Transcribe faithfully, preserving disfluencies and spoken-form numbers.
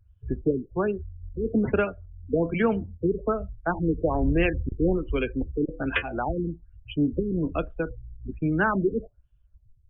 في التالي كويس مثلا دونك اليوم فرصه احنا كعمال في تونس ولا في مختلف انحاء العالم باش نبينوا اكثر باش نعملوا